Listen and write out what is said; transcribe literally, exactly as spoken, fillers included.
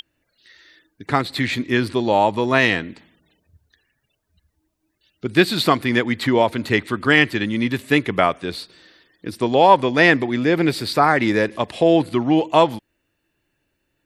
The Constitution is the law of the land. But this is something that we too often take for granted, and you need to think about this. It's the law of the land, but we live in a society that upholds the rule of